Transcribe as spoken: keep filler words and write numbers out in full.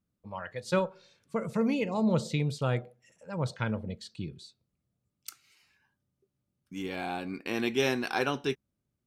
market. So for, for me, it almost seems like that was kind of an excuse. Yeah. And, and again, I don't think